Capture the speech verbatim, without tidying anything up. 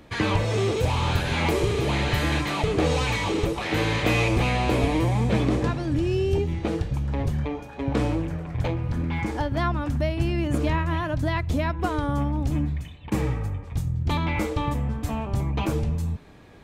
I believe that my baby's got a black cat bone.